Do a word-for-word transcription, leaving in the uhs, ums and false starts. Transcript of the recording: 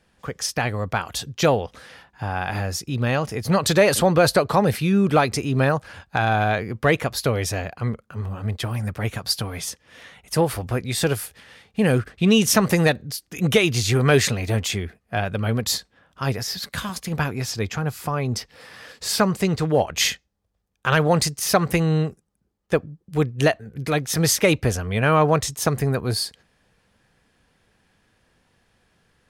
quick stagger about. Joel uh, has emailed. It's not today at swanburst dot com. If you'd like to email uh, breakup stories, uh, I'm, I'm I'm enjoying the breakup stories. It's awful, but you sort of, you know, you need something that engages you emotionally, don't you? Uh, at the moment, I was casting about yesterday, trying to find something to watch, and I wanted something that would let, like, some escapism. You know, I wanted something that was